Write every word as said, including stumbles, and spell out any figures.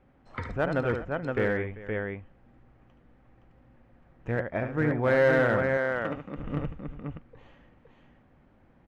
Is that another, is that another fairy? Fairy. They're everywhere. everywhere.